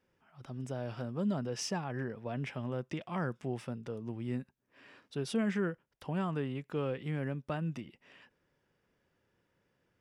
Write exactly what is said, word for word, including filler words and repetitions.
然后他们在很温暖的夏日完成了第二部分的录音。所以虽然是同样的一个音乐人班底，